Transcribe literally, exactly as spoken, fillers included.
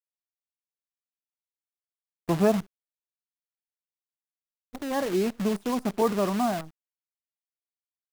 तो फिर यार एक दूसरे को सपोर्ट करो ना यार।